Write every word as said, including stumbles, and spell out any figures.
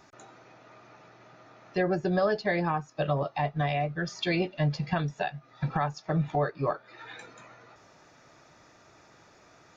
There was a military hospital at Niagara Street and Tecumseh, across from Fort York.